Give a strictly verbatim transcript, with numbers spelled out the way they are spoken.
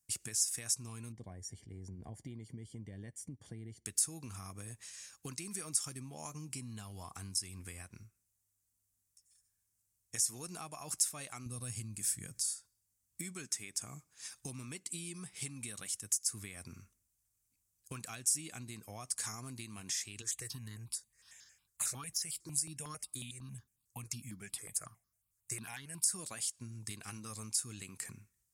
ich bis Vers neununddreißig lesen, auf den ich mich in der letzten Predigt bezogen habe und den wir uns heute Morgen genauer ansehen werden. Es wurden aber auch zwei andere hingeführt, Übeltäter, um mit ihm hingerichtet zu werden. Und als sie an den Ort kamen, den man Schädelstätte nennt, kreuzigten sie dort ihn und die Übeltäter, den einen zur Rechten, den anderen zur Linken.